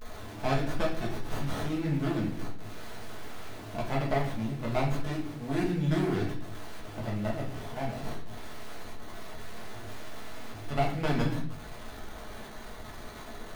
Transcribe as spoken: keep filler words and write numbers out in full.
Unexpected, unseen and willing. Upon about me, the landscape weird and lurid of another planet. For that moment,